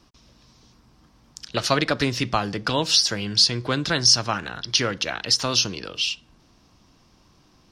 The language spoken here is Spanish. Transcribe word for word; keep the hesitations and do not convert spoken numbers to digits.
La fábrica principal de Gulfstream se encuentra en Savannah, Georgia, Estados Unidos.